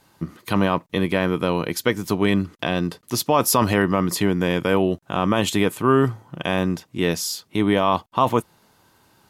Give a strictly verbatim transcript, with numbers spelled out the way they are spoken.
coming up in a game that they were expected to win, and despite some hairy moments here and there, they all uh, managed to get through, and yes, here we are, halfway